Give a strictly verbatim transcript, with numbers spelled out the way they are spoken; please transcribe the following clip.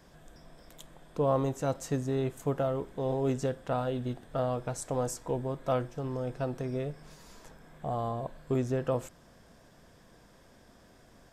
তো আমি চাচ্ছি যে ফুটার উইজেটটা এডিট কাস্টমাইজ করব, তার জন্য এখান থেকে উইজেট অফ